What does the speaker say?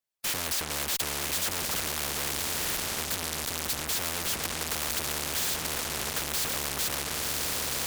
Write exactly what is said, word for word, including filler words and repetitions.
lots of our stories told through how they when someone comes to themselves, when they come to those when it comes to alongside them.